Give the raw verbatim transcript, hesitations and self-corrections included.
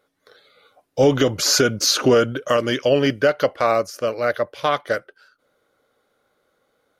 Ogibsid squid are the only decapods that lack a pocket.